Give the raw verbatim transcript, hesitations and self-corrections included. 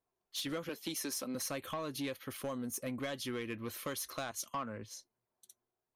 She wrote a thesis on the psychology of performance and graduated with first-class honors.